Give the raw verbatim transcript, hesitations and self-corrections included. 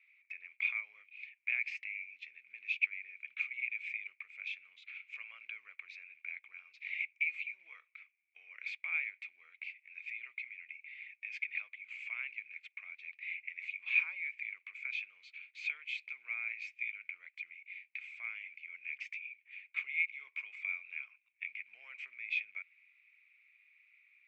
and empower backstage and administrative and creative theater professionals from underrepresented backgrounds. If you work or aspire to work in the theater community, this can help you find your next project. And if you hire theater professionals, search the Rise Theater Directory to find your next team. Create your profile now and get more information by